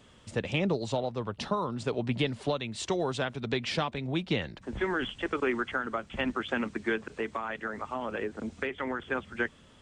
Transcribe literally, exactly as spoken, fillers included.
that handles all of the returns that will begin flooding stores after the big shopping weekend. Consumers typically return about ten percent of the goods that they buy during the holidays, and based on where sales project